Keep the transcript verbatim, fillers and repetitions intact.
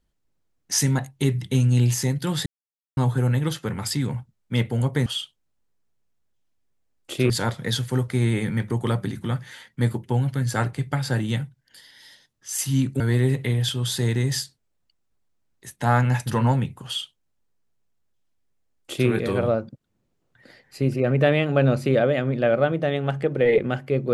Se ma- en en el centro se un agujero negro supermasivo. Me pongo a pensar. Sí, Pensar, eso fue lo que me provocó la película. Me co- pongo a pensar qué pasaría si a ver esos seres tan astronómicos, sí, sobre es todo. verdad. Sí, sí, a mí también, bueno, sí, a mí, a mí- la verdad a mí también más que, pre- más que